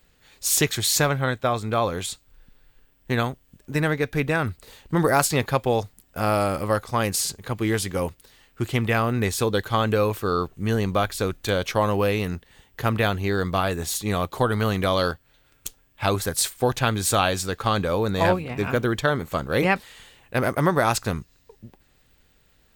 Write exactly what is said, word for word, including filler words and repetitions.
six or seven hundred thousand dollars, you know, they never get paid down. I remember asking a couple uh, of our clients a couple years ago who came down. They sold their condo for a million bucks out uh, Toronto way and come down here and buy this, you know, a quarter million dollar house that's four times the size of their condo, and they oh, have yeah. they've got the retirement fund, right? Yep. And I, I remember asking them,